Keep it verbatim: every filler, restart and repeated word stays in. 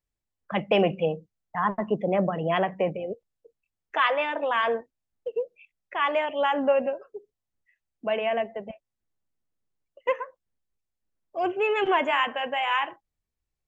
खट्टे मीठे यार कितने बढ़िया लगते थे। काले और लाल। काले और लाल दोनों बढ़िया लगते थे। उसी में मजा आता था यार।